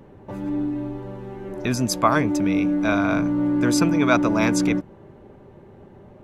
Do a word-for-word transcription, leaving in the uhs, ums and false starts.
It was inspiring to me. Uh, there was something about the landscape